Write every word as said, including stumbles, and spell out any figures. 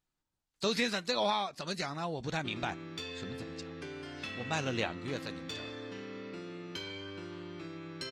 周先生，这个话怎么讲呢？我不太明白。什么怎么讲？我卖了两个月在你们这儿，